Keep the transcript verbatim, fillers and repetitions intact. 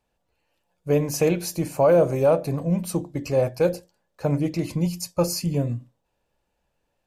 Wenn selbst die Feuerwehr den Umzug begleitet, kann wirklich nichts passieren.